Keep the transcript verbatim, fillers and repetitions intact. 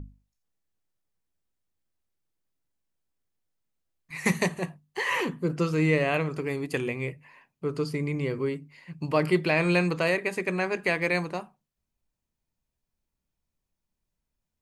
फिर तो सही है यार, फिर तो कहीं भी चल लेंगे। फिर तो सीन ही नहीं है कोई। बाकी प्लान व्लान बता यार, कैसे करना है, फिर क्या करें बता।